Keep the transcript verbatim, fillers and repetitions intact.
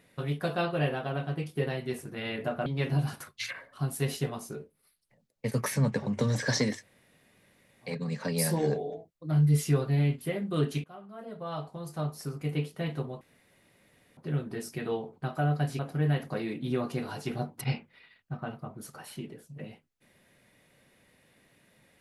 みっかかんぐらいなかなかできてないですね。だから人間だなと反省してます。継続するのって本当難しいです。英語に限らず。そうなんですよね。全部時間があればコンスタント続けていきたいと思ってるんですけど、なかなか時間取れないとかいう言い訳が始まって、なかなか難しいですね。